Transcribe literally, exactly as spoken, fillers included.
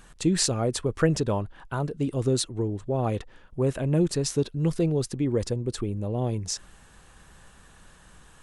Two sides were printed on and the others ruled wide, with a notice that nothing was to be written between the lines.